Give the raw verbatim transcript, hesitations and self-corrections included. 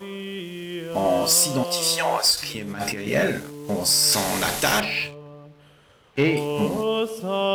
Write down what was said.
en s'identifiant à ce qui est matériel, on s'en attache et on